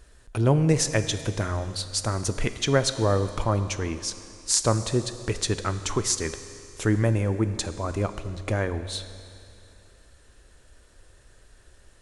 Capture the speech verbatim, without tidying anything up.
Along this edge of the downs stands a picturesque row of pine trees, stunted, bittered and twisted through many a winter by the upland gales.